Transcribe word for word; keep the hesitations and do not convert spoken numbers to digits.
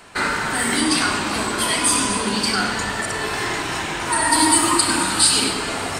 本冰场有全景琉璃城，冠军游泳场是